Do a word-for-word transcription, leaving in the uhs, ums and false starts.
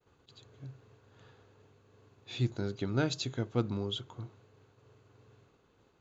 фитнес гимнастика под музыку